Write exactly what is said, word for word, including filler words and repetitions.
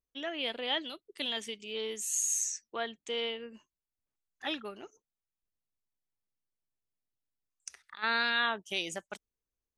la vida real, ¿no? Porque en la serie es Walter algo, ¿no? Ah, ok, esa parte.